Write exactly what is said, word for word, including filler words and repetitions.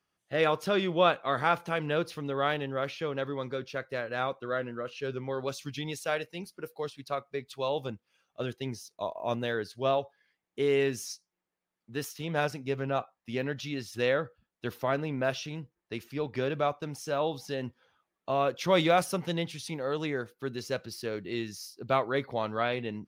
Hey, I'll tell you what, our halftime notes from the Ryan and Rush show, and everyone go check that out, the Ryan and Rush show, the more West Virginia side of things. But of course, we talk Big twelve and other things on there as well, is this team hasn't given up. The energy is there. They're finally meshing. They feel good about themselves. And uh, Troy, you asked something interesting earlier for this episode is about RaeQuan, right? And